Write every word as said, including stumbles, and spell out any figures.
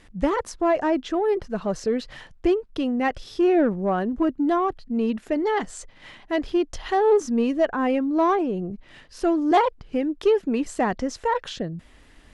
That's why I joined the Hussars, thinking that here one would not need finesse, and he tells me that I am lying, so let him give me satisfaction."